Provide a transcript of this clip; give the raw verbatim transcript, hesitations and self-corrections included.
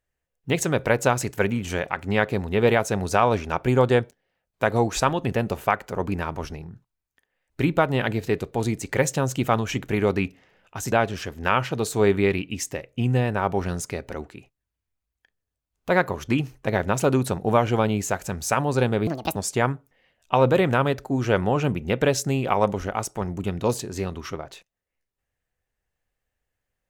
Nechceme predsa si tvrdiť, že ak nejakému neveriacemu záleží na prírode, tak ho už samotný tento fakt robí nábožným. Prípadne, ak je v tejto pozícii kresťanský fanúšik prírody, asi dáte, že vnáša do svojej viery isté iné náboženské prvky. Tak ako vždy, tak aj v nasledujúcom uvažovaní sa chcem samozrejme vyhnúť nepresnostiam, ale beriem námietku, že môžem byť nepresný alebo že aspoň budem dosť zjednodušovať.